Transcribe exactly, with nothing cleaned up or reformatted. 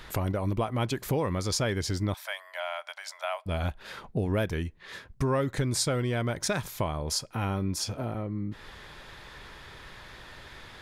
Find it on the Blackmagic forum. As I say, this is nothing uh, that isn't out there already. Broken Sony M X F files, and um,